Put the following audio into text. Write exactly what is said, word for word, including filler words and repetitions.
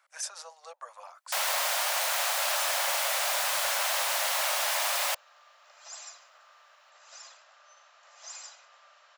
This is a LibriVox.